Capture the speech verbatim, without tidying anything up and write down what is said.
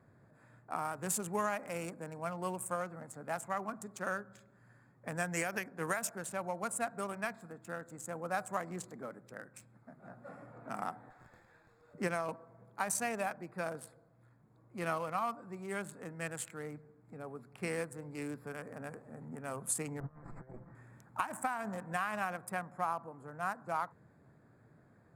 Uh, this is where I ate. Then he went a little further and said, that's where I went to church. And then the other, the rescuer said, well, what's that building next to the church? He said, well, that's where I used to go to church. uh, you know, I say that because, you know, in all the years in ministry, you know, with kids and youth and, and, and you know, senior ministry, I find that nine out of ten problems are not doctrinal.